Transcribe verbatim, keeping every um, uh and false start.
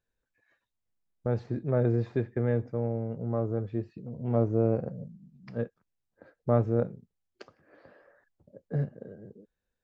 Mais, espe- mais especificamente um, um Mazda M X, um Mazda, eh, Mazda, eh,